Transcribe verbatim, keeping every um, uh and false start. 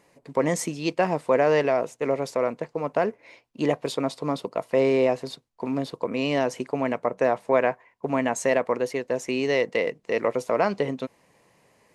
que ponen sillitas afuera de las, de los restaurantes como tal, y las personas toman su café, hacen su, comen su comida, así como en la parte de afuera, como en la acera, por decirte así, de, de, de los restaurantes. Entonces,